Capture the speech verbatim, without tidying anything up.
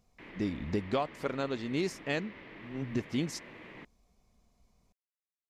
They, they got Fernando Diniz, and the things